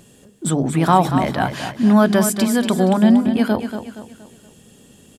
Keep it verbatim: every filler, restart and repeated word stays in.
So wie Rauchmelder, nur dass diese Drohnen ihre